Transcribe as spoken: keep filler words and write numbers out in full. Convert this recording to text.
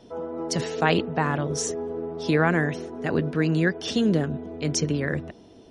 to fight battles here on earth that would bring your kingdom into the earth.